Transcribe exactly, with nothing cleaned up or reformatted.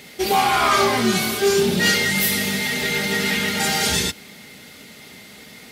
Mom!